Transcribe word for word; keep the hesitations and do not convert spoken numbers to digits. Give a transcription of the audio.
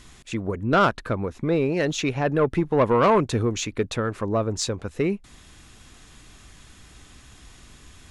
She would not come with me, and she had no people of her own to whom she could turn for love and sympathy.